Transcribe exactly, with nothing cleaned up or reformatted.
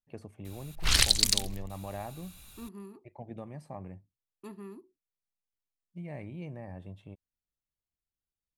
que eu sou filho único, convidou o meu namorado Uhum. e convidou a minha sogra. Uhum. E aí, né, a gente